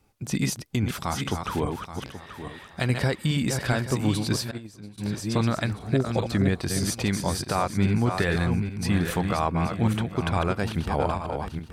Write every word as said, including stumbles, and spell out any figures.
Sie ist Infrastruktur. Eine K I ist kein bewusstes Wesen, sondern ein hochoptimiertes System aus Daten, Modellen, Zielvorgaben und brutaler Rechenpower.